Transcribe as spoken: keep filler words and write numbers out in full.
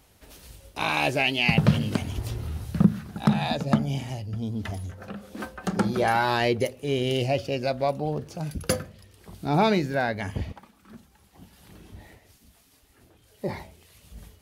Az anyád mindenit. Az anyád mindenit. Jaj, de éhes ez a babóca. Na, Hamis drágám. Jaj.